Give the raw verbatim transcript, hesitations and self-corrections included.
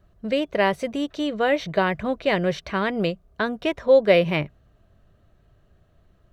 वे त्रासिदी की वर्षगांठों के अनुष्ठान में अंकित हो गए हैं।